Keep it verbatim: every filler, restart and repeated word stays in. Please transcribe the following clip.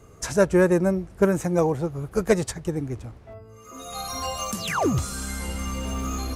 찾아줘야 되는 그런 생각으로서 끝까지 찾게 된 거죠.